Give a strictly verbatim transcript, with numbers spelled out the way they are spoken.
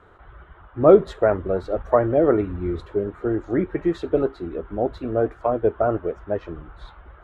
Mode scramblers are primarily used to improve reproducibility of multi-mode fiber bandwidth measurements.